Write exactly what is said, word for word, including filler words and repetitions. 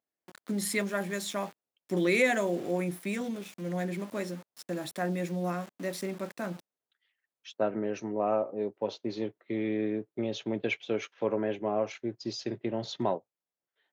que conhecemos às vezes só por ler ou, ou em filmes, mas não é a mesma coisa. Se calhar estar mesmo lá deve ser impactante. Estar mesmo lá, eu posso dizer que conheço muitas pessoas que foram mesmo a Auschwitz e sentiram-se mal.